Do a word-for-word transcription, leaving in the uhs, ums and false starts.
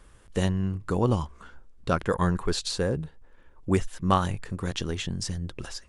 "Then go along," Doctor Arnquist said, "with my congratulations and blessing."